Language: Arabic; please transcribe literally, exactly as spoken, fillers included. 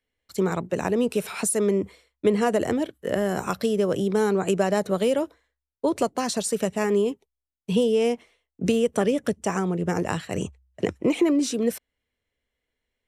أختي مع رب العالمين، كيف حسن من من هذا الأمر عقيدة وإيمان وعبادات وغيره. وثلاثة عشر صفة ثانية هي بطريقة التعامل مع الآخرين. نحن بنجي بنفهم